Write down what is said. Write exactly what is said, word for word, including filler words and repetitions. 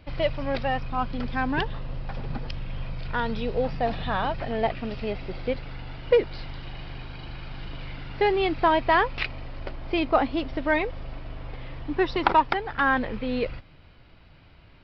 Fit from a reverse parking camera, and you also have an electronically assisted boot. So in the inside there, see you've got heaps of room. You push this button and the